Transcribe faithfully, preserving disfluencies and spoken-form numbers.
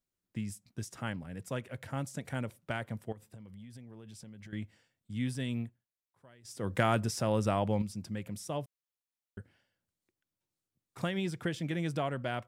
these this timeline. It's like a constant kind of back and forth with him of using religious imagery, using Christ or God to sell his albums and to make himself, claiming he's a Christian, getting his daughter baptized,